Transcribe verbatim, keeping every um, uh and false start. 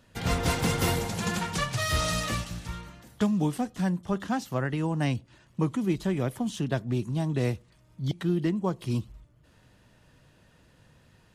Trong buổi phát thanh, podcast và radio này, mời quý vị theo dõi phóng sự đặc biệt nhan đề Di cư đến Hoa Kỳ.